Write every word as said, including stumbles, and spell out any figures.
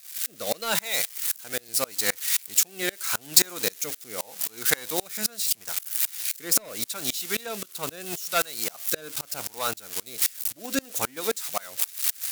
너나 해 하면서 이제 총리를 강제로 내쫓고요. 의회도 해산시킵니다. 그래서 이천이십일 년부터는 수단의 이 압델 파타 부르한 장군이 모든 권력을 잡아요.